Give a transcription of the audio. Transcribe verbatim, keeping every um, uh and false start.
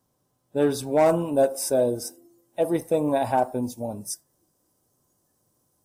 There's one that says, everything that happens once